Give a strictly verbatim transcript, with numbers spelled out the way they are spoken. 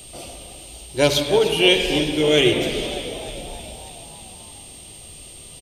Господь же им говорит: